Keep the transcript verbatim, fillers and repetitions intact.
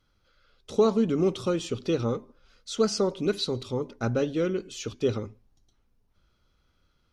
trois rue de Montreuil-sur-Thérain, soixante, neuf cent trente à Bailleul-sur-Thérain